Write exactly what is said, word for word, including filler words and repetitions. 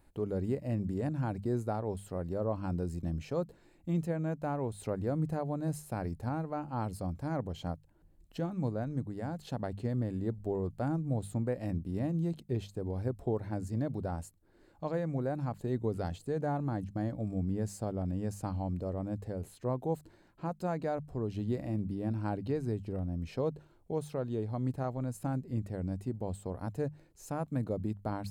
دلاری ان بی ان هرگز در استرالیا راه اندازی نمی‌شد، اینترنت در استرالیا می‌توانست سریع‌تر و ارزان‌تر باشد. جان مولن میگوید شبکه ملی برودبند موسوم به ان بی ان یک اشتباه پرهزینه بوده است. آقای مولن هفته گذشته در مجمع عمومی سالانه سهامداران تلسترا گفت حتی اگر پروژه ان بی ان هرگز اجرا نمی‌شد، استرالیایی‌ها می‌توانستند اینترنتی با سرعت صد مگابیت بر